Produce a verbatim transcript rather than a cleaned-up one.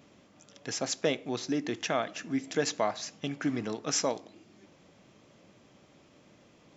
The suspect was later charged with trespass and criminal assault.